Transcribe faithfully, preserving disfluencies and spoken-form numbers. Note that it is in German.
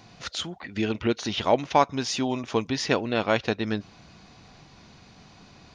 Aufzug, während plötzlich Raumfahrtmissionen von bisher unerreichter Dimension